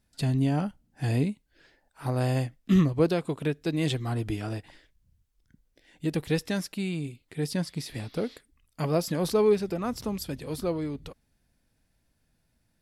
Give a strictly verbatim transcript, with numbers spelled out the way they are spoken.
kresťania, hej, ale bude to ako, to nie, že mali by, ale je to kresťanský, kresťanský sviatok a vlastne oslavuje sa to na celom svete, oslavujú to